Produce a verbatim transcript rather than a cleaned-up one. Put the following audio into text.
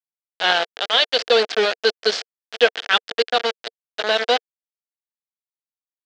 Uh, and I'm just going through it. There's, there's, you don't have to become a, a member.